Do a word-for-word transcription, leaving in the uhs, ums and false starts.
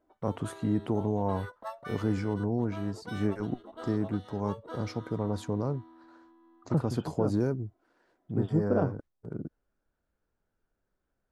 dans tout ce qui est tournois euh, régionaux. J'ai, j'ai été élu pour un, un championnat national. J'étais Ah, c'est classé super. troisième, mais C'est euh, super.